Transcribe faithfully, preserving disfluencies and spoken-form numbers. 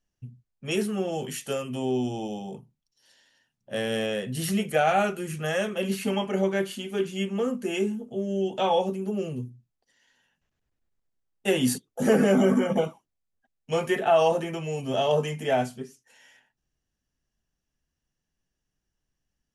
mesmo estando é, desligados, né, eles tinham uma prerrogativa de manter o, a ordem do mundo. É isso. Manter a ordem do mundo, a ordem entre aspas.